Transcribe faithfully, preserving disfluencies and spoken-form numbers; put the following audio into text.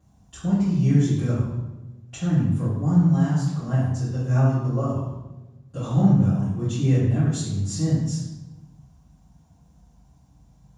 Twenty years ago, turning for one last glance at the valley below, the home valley which he had never seen since,